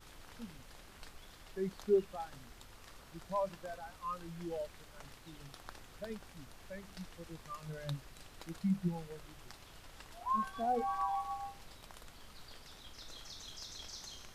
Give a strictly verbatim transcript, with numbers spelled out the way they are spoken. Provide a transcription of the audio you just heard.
They stood by me. Because of that, I honor you all tonight, too. And thank you. Thank you for this honor, and we'll keep doing what we do. That's right.